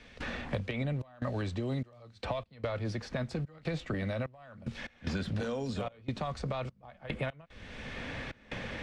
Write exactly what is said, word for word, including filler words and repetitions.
at being in an environment where he's doing drugs, talking about his extensive drug history in that environment. Is this pills? Uh, he talks about, I, I, I'm not,